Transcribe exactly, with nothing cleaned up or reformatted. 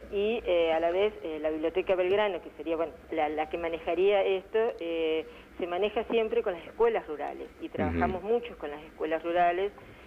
Y eh, a la vez eh, la Biblioteca Belgrano, que sería bueno la, la que manejaría esto, eh, se maneja siempre con las escuelas rurales y trabajamos uh-huh. mucho con las escuelas rurales